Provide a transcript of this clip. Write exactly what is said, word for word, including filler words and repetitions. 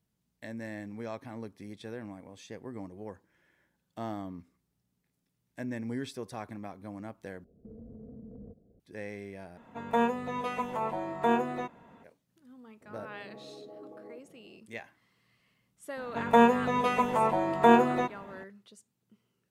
And then we all kind of looked at each other and were like, well, shit, we're going to war. Um, and then we were still talking about going up there. They, uh, oh my gosh, but, how crazy. Yeah. So after that, y'all were just